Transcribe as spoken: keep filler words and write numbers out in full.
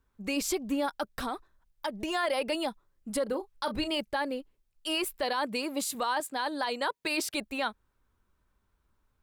ਦਰਸ਼ਕ ਦੀਆਂ ਅੱਖਾਂ ਅੱਡੀਆਂ ਰਹਿ ਗਈਆਂ ਜਦੋਂ ਅਭਿਨੇਤਾ ਨੇ ਇਸ ਤਰ੍ਹਾਂ ਦੇ ਵਿਸ਼ਵਾਸ ਨਾਲ ਲਾਈਨਾਂ ਪੇਸ਼ ਕੀਤੀਆਂ।